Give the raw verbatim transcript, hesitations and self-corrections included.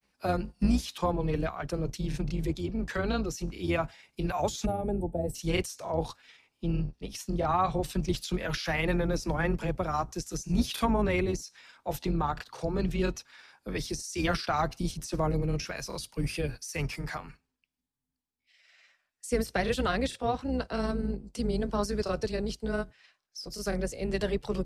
ähm, nicht hormonelle Alternativen, die wir geben können. Das sind eher in Ausnahmen, wobei es jetzt auch im nächsten Jahr hoffentlich zum Erscheinen eines neuen Präparates, das nicht hormonell ist, auf den Markt kommen wird, welches sehr stark die Hitzewallungen und Schweißausbrüche senken kann. Sie haben es beide schon angesprochen, ähm, die Menopause bedeutet ja nicht nur sozusagen das Ende der Reproduktion,